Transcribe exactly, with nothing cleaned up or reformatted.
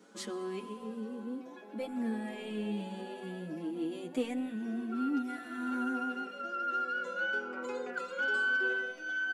Suối bên người tiên